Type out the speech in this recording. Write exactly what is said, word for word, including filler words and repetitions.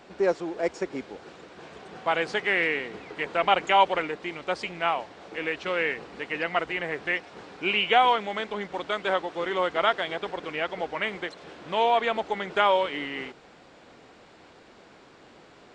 a su ex equipo. Parece que, que está marcado por el destino, está asignado el hecho de, de que Jan Martínez esté ligado en momentos importantes a Cocodrilos de Caracas, en esta oportunidad como oponente. No habíamos comentado y